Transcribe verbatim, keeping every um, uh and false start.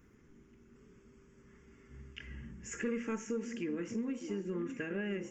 Склифосовский, восьмой сезон, вторая